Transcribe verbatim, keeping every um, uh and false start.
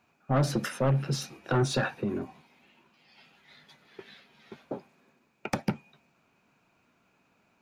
Ɣas ḍfer tanṣiḥt-inu.